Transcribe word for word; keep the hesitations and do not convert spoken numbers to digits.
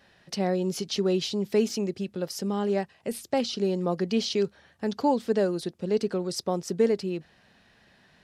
humanitarian situation facing the people of Somalia, especially in Mogadishu, and called for those with political responsibility